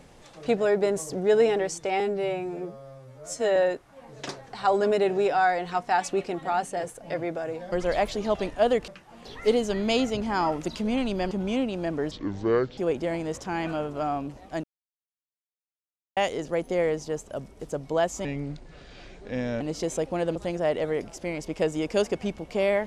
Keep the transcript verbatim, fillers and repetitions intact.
People have been really understanding to how limited we are and how fast we can process everybody. They're actually helping other. It is amazing how the community, mem community members evacuate during this time of um, that is right there is just a, it's a blessing, and it's just like one of the things I had ever experienced because the Yokosuka people care.